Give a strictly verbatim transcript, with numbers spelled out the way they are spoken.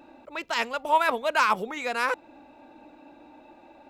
ไม่แต่งแล้วพ่อแม่ผมก็ด่าผมอีกนะ